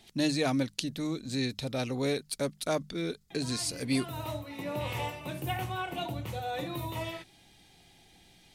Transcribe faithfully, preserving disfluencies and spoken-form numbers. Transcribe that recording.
نزي عملكيتو زي تدالوه تبتاب ازي السعبيو